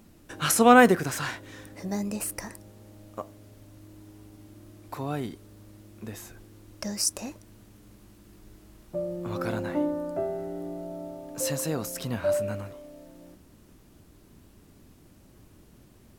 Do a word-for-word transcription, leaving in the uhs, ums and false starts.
遊ばないでください。不満ですか？あ、怖いです。どうして？わからない。先生を好きなはずなのに。